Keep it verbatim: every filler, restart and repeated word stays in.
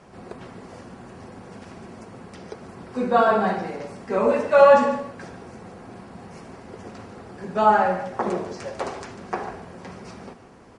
Goodbye, my dears. Go with God. Goodbye, daughter.